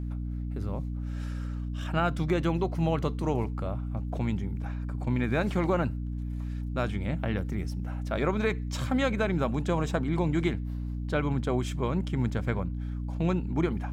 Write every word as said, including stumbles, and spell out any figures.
해서 하나 두 개 정도 구멍을 더 뚫어볼까 고민 중입니다. 그 고민에 대한 결과는 나중에 알려드리겠습니다. 자, 여러분들의 참여 기다립니다. 문자번호 샵 일공육일, 짧은 문자 오십 원, 긴 문자 백 원, 콩은 무료입니다.